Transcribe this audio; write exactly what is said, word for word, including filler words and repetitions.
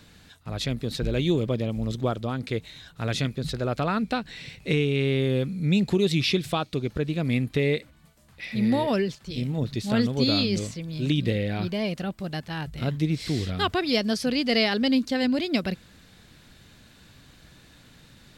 alla Champions della Juve, poi daremo uno sguardo anche alla Champions dell'Atalanta, e mi incuriosisce il fatto che praticamente in molti, in molti stanno votando l'idea idee troppo datate addirittura. No, poi mi viene a sorridere almeno in chiave Mourinho, perché